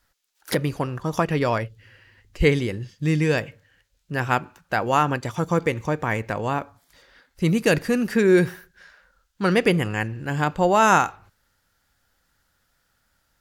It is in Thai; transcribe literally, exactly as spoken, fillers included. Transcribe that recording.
จะมีคนค่อยๆทยอยเทเหรียญเรื่อยๆนะครับแต่ว่ามันจะค่อยๆเป็นค่อยไปแต่ว่าสิ่งที่เกิดขึ้นคือมันไม่เป็นอย่างนั้นนะครับเพราะว่า